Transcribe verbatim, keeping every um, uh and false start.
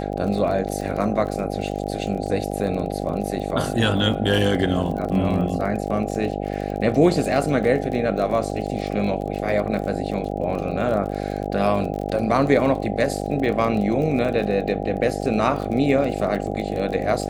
dann so als Heranwachsender zwischen, zwischen sechzehn und zwanzig fast. Ach, ja, ne? Ja, ja, genau. Ja, mhm. zweiundzwanzig. Ja, wo ich das erste Mal Geld verdient habe, da war es richtig schlimm. Auch, ich war ja auch in der Versicherungsbranche, ne? Da, da, und dann waren wir auch noch die Besten, wir waren jung, ne? Der, der, der, der Beste nach mir, ich war halt wirklich äh, der Erste